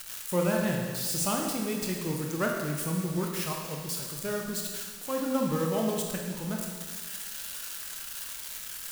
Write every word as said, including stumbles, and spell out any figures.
For that end, society may take over directly from the workshop of the psychotherapist quite a number of almost technical methods.